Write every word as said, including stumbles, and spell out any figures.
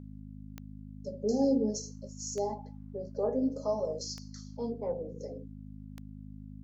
The boy was exact regarding colors and everything.